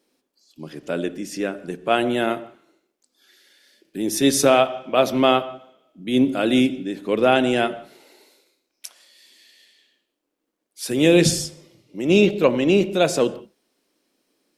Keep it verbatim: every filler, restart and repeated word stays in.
Su Majestad Leticia de España, Princesa Basma bin Ali de Jordania, señores ministros, ministras, autoridades,